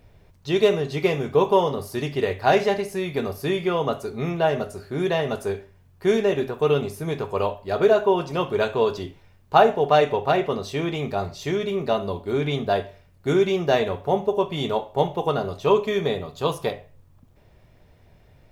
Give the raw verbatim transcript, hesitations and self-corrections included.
ジュゲムジュゲム五行のすり切れ、海砂利水魚の水行松、雲来松、風来松、クーネルところに住むところ、やぶら工事のブラ工事、パイポパイポパイポのシューリンガン、シューリンガンのグーリンダイ、グーリンダイのポンポコピーのポンポコナの長久名の長介。